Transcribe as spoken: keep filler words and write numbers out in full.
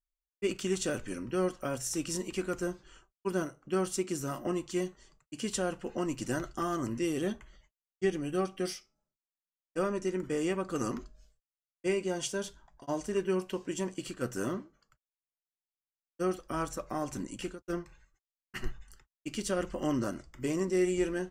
Ve iki ile çarpıyorum. dört artı sekizin iki katı. Buradan dört, sekiz daha on iki. iki çarpı on iki'den A'nın değeri yirmi dört'tür. Devam edelim. B'ye bakalım. B gençler altı ile dört toplayacağım. iki katı. dört artı altı'nın iki katı. iki çarpı on'dan B'nin değeri yirmi.